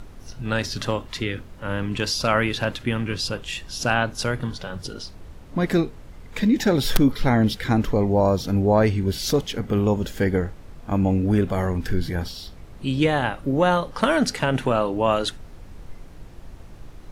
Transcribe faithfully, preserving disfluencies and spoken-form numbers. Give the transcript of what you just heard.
It's nice to talk to you. I'm just sorry it had to be under such sad circumstances. Michael, can you tell us who Clarence Cantwell was and why he was such a beloved figure among wheelbarrow enthusiasts? Yeah, well, Clarence Cantwell was